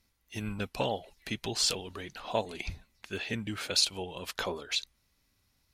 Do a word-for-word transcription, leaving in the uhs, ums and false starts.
In Nepal, people celebrate Holi, the Hindu festival of colors.